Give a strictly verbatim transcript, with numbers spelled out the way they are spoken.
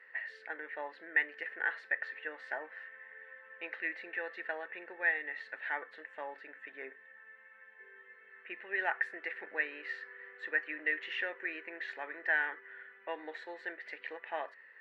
and involves many different aspects of yourself, including your developing awareness of how it's unfolding for you. People relax in different ways, so whether you notice your breathing slowing down or muscles in particular parts